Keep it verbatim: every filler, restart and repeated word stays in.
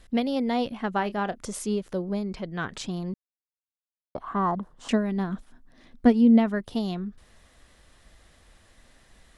Many a night have I got up to see if the wind had not changed. It had, sure enough, but you never came.